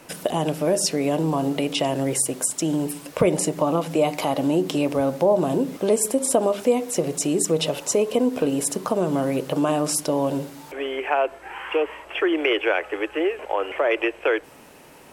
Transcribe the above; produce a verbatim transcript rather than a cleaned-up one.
anniversary on Monday, January sixteenth. Principal of the Academy, Gabriel Bowman, listed some of the activities which have taken place to commemorate the milestone. We had just three major activities on Friday, third